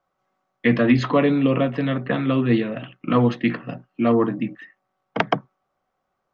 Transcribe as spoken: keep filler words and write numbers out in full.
Eta diskoaren lorratzen artean lau deiadar, lau ostikada, lau erditze.